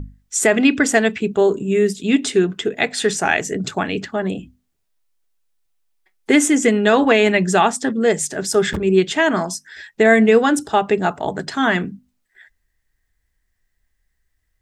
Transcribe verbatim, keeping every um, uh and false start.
seventy percent of people used YouTube to exercise in twenty twenty. This is in no way an exhaustive list of social media channels. There are new ones popping up all the time.